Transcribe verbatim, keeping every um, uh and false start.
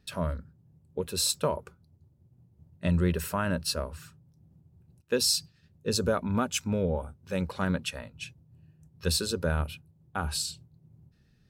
tome, or to stop and redefine itself. This is about much more than climate change. This is about us.